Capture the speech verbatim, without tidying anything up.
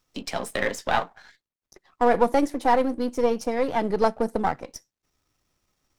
details there as well. All right, well, thanks for chatting with me today, Terry, and good luck with the market.